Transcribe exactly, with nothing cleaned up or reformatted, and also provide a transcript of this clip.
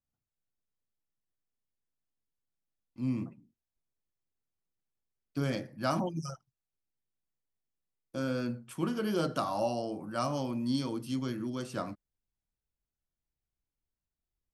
嗯，对，然后呢，呃，除了个这个岛，然后你有机会如果想